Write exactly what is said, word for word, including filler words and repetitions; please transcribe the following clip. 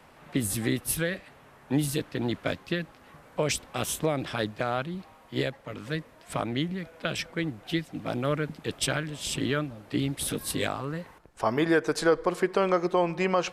Pizvitre, njëzet e një patet, është Aslan Hajdari, je përdhejt familje këta shkojnë gjithë në banorët e Çalës që janë ndihmë sociale. Familjet e cilat përfitojnë nga këto ndihma